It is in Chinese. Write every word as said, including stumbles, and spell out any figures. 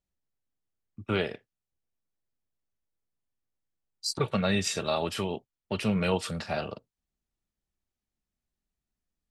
对，是混到一起了，我就我就没有分开了。